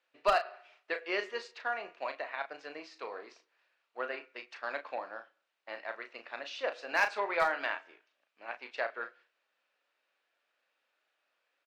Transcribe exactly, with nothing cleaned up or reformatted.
But there is this turning point that happens in these stories where they, they turn a corner and everything kind of shifts. And that's where we are in Matthew. Matthew chapter